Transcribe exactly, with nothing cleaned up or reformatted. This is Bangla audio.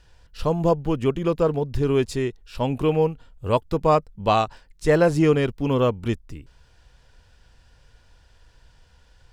সম্ভাব্য জটিলতার মধ্যে রয়েছে সংক্রমণ, রক্তপাত বা চ্যালাজিয়নের পুনরাবৃত্তি।